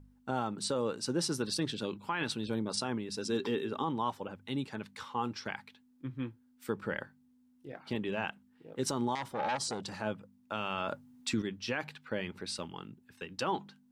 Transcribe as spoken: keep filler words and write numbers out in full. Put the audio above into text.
Um, so, so this is the distinction. So Aquinas, when he's writing about simony, he says it, it is unlawful to have any kind of contract mm-hmm. for prayer. Yeah, can't do that. Yep. It's unlawful also to have uh, to reject praying for someone if they don't